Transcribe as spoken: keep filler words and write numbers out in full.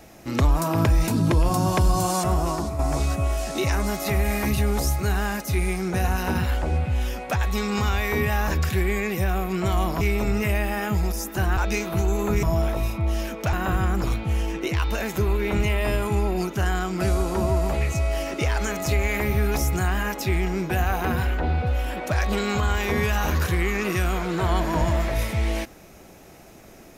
Мой Бог, я надеюсь на Тебя, поднимая крылья вновь, и не устал, бегу и вновь пану, я пойду и не утомлюсь. Я надеюсь на Тебя, поднимая крылья вновь.